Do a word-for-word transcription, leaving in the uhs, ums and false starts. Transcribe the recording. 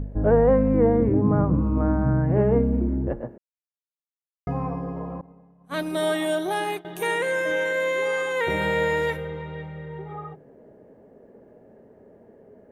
Hey, hey, mama, hey. I know you like it.